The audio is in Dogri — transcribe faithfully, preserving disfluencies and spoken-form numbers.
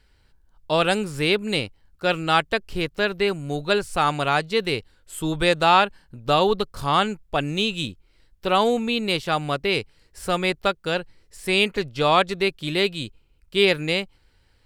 औरंगजेब ने कर्नाटक खेतर दे मुगल सामराज्य दे सूबेदार दाऊद खान पन्नी गी त्र'ऊं म्हीनें शा मते समें तक्कर सेंट जार्ज दे किले गी घेरने